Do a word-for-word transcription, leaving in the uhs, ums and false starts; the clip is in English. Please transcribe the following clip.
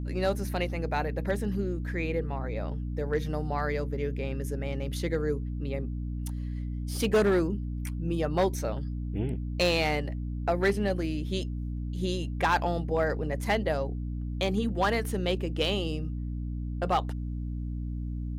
you know what's this funny thing about it? The person who created Mario, the original Mario video game, is a man named Shigeru Miya- Shigeru Miyamoto. Mm. And originally he he got on board with Nintendo, and he wanted to make a game about